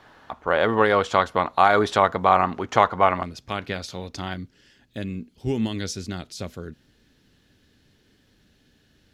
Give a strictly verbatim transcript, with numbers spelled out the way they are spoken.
Right. Everybody always talks about them. I always talk about them. We talk about them on this podcast all the time. And who among us has not suffered